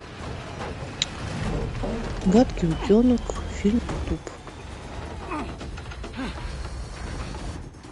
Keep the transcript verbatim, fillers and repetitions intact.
Гадкий утенок, фильм ютуб.